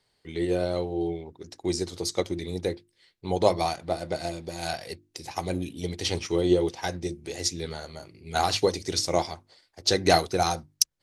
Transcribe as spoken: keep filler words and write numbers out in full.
كلية وكويزات وتاسكات ودنيتك. الموضوع بقى بقى بقى, بقى تتحمل ليميتيشن شويه وتحدد، بحيث ان ما ما ما عادش وقت كتير الصراحه هتشجع وتلعب.